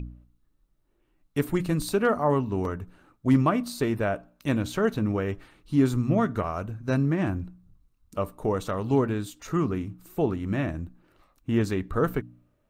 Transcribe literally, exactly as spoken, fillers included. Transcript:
If we consider our Lord, we might say that, in a certain way, he is more God than man. Of course, our Lord is truly, fully man. He is a perfect